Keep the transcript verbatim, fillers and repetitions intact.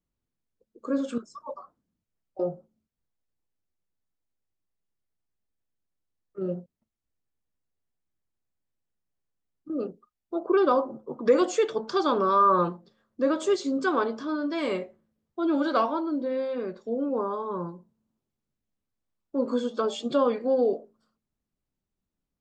그래서 좀 싸우다. 어. 응. 응. 어, 그래, 나, 내가 추위 더 타잖아. 내가 추위 진짜 많이 타는데, 아니, 어제 나갔는데 더운 거야. 어, 그래서 나 진짜 이거